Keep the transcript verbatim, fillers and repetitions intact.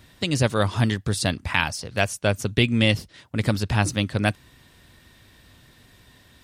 Nothing is ever one hundred percent passive. That's that's a big myth when it comes to passive income. That